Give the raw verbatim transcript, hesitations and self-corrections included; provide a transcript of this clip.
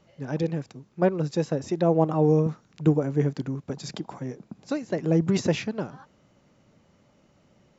ya I didn't have to. Mine was just like sit down one hour, do whatever you have to do, but just keep quiet. So it's like library session lah.